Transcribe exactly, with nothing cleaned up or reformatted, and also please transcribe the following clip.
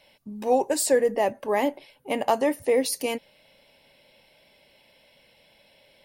Bolt asserted that Brent and other fair-skinned